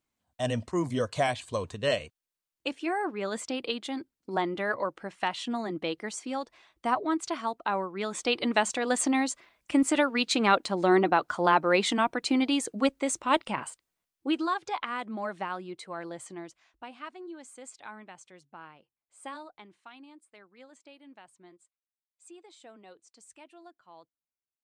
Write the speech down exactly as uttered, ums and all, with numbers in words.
and improve your cash flow today. If you're a real estate agent, lender, or professional in Bakersfield that wants to help our real estate investor listeners, consider reaching out to learn about collaboration opportunities with this podcast. We'd love to add more value to our listeners by having you assist our investors buy, sell, and finance their real estate investments. See the show notes to schedule a call.